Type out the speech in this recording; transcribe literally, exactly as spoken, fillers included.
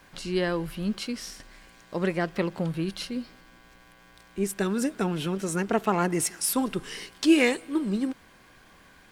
Bom dia, ouvintes. Obrigado pelo convite. Estamos, então, juntas, né, para falar desse assunto que é, no mínimo,